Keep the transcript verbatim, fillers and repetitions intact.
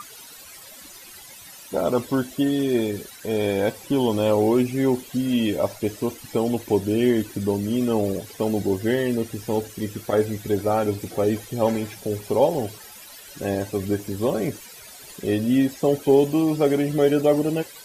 Cara, porque é aquilo, né? Hoje o que as pessoas que estão no poder, que dominam, que estão no governo, que são os principais empresários do país que realmente controlam, né, essas decisões, eles são todos, a grande maioria do agronegócio.